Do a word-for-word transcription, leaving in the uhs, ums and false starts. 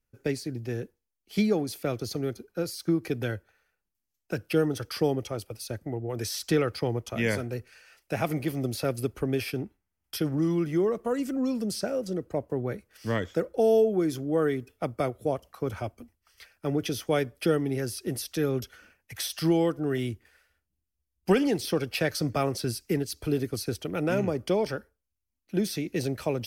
basically the he always felt, as somebody, a school kid there, that Germans are traumatized by the Second World War, and they still are traumatized, yeah. and they, they haven't given themselves the permission to rule Europe or even rule themselves in a proper way. Right. They're always worried about what could happen, and which is why Germany has instilled extraordinary, brilliant sort of checks and balances in its political system. And now mm. my daughter, Lucy, is in college